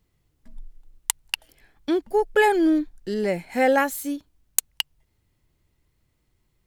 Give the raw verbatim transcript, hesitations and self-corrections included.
Ŋku kple nu le he la si.